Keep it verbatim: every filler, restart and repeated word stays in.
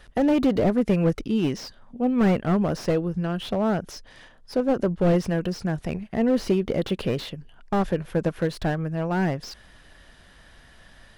and they did everything with ease, one might almost say with nonchalance, so that the boys noticed nothing, and received education, often for the first time in their lives.